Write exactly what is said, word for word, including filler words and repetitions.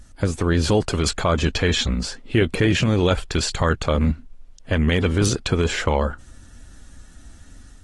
As the result of his cogitations, he occasionally left his tartan and made a visit to the shore.